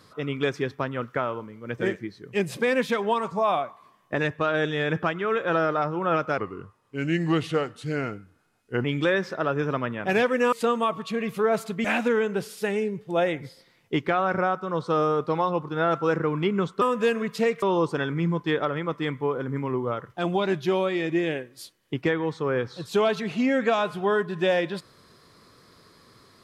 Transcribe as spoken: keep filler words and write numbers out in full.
en inglés y español cada domingo en este in, edificio. In Spanish at one o'clock. En, en español a las una de la tarde. In English at ten. En inglés a las diez de la mañana. And every now some opportunity for us to be gather in the same place. Y cada rato nos uh, tomamos la oportunidad de poder reunirnos todos, then we take todos en el mismo al mismo tiempo en el mismo lugar. And what a joy it is. Y qué gozo es. And so as you hear God's word today, just